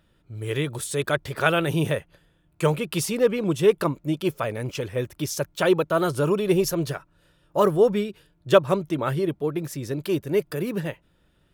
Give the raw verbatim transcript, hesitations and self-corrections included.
मेरे गुस्से का ठिकाना नहीं है क्योंकि किसी ने भी मुझे कंपनी की फ़ाइनेंशियल हेल्थ की सच्चाई बताना ज़रूरी नहीं समझा और वो भी जब हम तिमाही रिपोर्टिंग सीज़न के इतने करीब हैं।